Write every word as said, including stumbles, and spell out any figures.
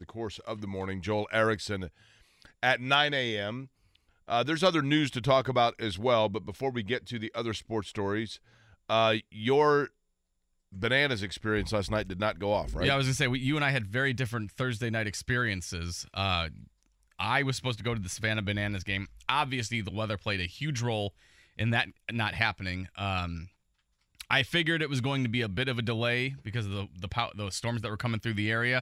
the course of the morning. Joel Erickson at nine a.m. Uh, there's other news to talk about as well, but before we get to the other sports stories, uh, your Bananas experience last night did not go off, right? Yeah, I was going to say, we, you and I had very different Thursday night experiences. Uh, I was supposed to go to the Savannah Bananas game. Obviously, the weather played a huge role in that not happening. Um, I figured it was going to be a bit of a delay because of the the, pow- the storms that were coming through the area.